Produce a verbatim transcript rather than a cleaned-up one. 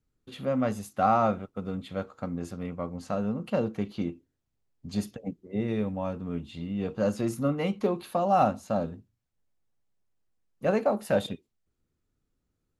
eu estiver mais estável, quando eu não estiver com a cabeça meio bagunçada, eu não quero ter que desprender uma hora do meu dia, pra às vezes não nem ter o que falar, sabe? E é legal que você acha.